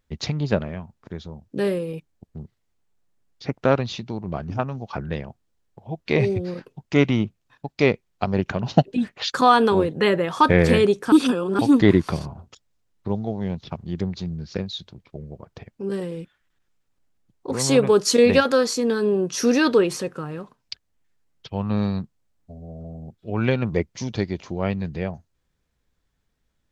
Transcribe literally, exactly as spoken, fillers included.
챙기잖아요. 그래서 네. 음, 색다른 시도를 많이 하는 것 같네요. 헛개, 오, 헛개리, 헛개 아메리카노? 어, 리카노, 네네, 네, 헛개 리카노요. 헛개리카. 그런 거 보면 참 이름 짓는 센스도 좋은 것 같아요. 네. 혹시 그러면은, 뭐 네, 즐겨 드시는 주류도 있을까요? 저는, 어, 원래는 맥주 되게 좋아했는데요.